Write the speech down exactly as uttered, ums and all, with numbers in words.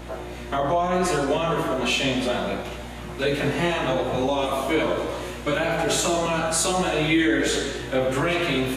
Our bodies are wonderful machines, aren't they? They can handle a lot of filth. But after so, much, so many years of drinking